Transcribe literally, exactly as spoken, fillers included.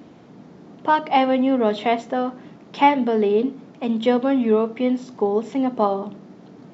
Park Avenue Rochester Campbell Lane and German European School Singapore